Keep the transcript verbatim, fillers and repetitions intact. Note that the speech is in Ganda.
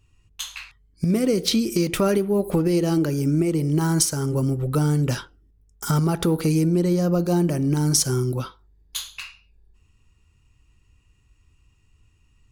Mmere ki etwalibwa okubeera nga ye mmere nnansangwa mu Buganda? Amatooke ye mmere y'Abaganda nnansangwa.